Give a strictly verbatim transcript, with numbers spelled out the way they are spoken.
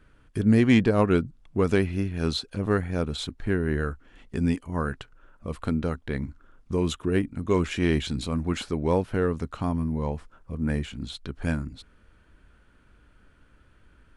It may be doubted whether he has ever had a superior in the art of conducting those great negotiations on which the welfare of the Commonwealth of Nations depends.